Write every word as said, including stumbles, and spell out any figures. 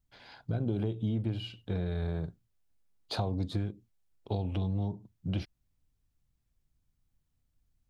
Ben de öyle iyi bir e, çalgıcı olduğumu